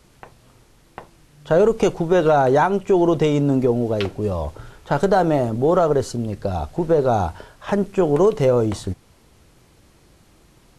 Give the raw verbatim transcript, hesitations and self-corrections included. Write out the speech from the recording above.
자, 이렇게 구배가 양쪽으로 돼 있는 경우가 있고요. 자, 그 다음에 뭐라 그랬습니까? 구배가 한쪽으로 되어 있을